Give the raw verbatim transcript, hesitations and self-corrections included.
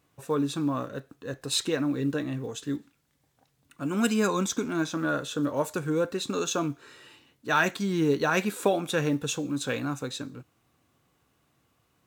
for ligesom at, at, at der sker nogle ændringer i vores liv. Og nogle af de her undskyldninger, som jeg, som jeg ofte hører, det er sådan noget som, jeg er, ikke i, jeg er ikke i form til at have en personlig træner, for eksempel.